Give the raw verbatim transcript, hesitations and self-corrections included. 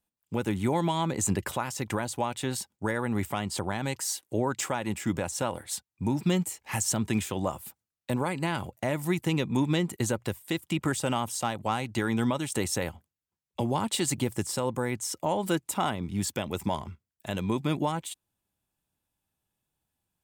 Whether your mom is into classic dress watches, rare and refined ceramics, or tried and true bestsellers, Movement has something she'll love. And right now, everything at Movement is up to fifty percent off site-wide during their Mother's Day sale. A watch is a gift that celebrates all the time you spent with Mom, and a Movement watch